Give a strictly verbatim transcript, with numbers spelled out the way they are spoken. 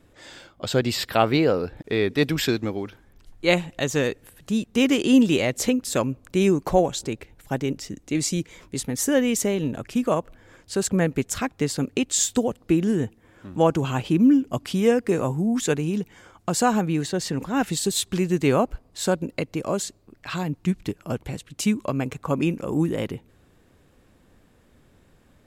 Og så er de skraveret. Det er du siddet med, Ruth. Ja, altså, fordi det, det egentlig er tænkt som, det er jo et kobberstik fra den tid. Det vil sige, hvis man sidder det i salen og kigger op, så skal man betragte det som et stort billede, mm. hvor du har himmel og kirke og hus og det hele. Og så har vi jo så scenografisk så splittet det op, sådan at det også har en dybde og et perspektiv, og man kan komme ind og ud af det.